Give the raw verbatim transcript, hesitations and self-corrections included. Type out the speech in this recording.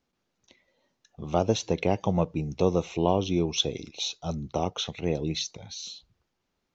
Va destacar com a pintor de flors i ocells, amb tocs realistes.